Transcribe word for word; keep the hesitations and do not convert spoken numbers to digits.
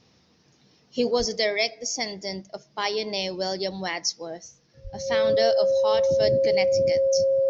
He was a direct descendant of pioneer William Wadsworth, a founder of Hartford, Connecticut.